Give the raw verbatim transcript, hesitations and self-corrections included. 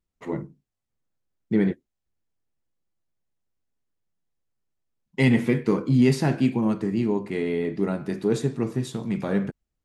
Bueno, dime, dime. En efecto, y es aquí cuando te digo que durante todo ese proceso mi padre